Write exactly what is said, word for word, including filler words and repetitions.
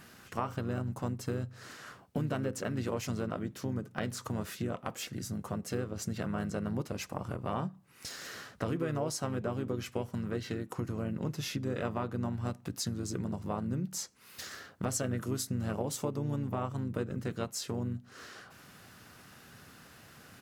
Sprache lernen konnte und dann letztendlich auch schon sein Abitur mit eins Komma vier abschließen konnte, was nicht einmal in seiner Muttersprache war. Darüber hinaus haben wir darüber gesprochen, welche kulturellen Unterschiede er wahrgenommen hat, beziehungsweise immer noch wahrnimmt, was seine größten Herausforderungen waren bei der Integration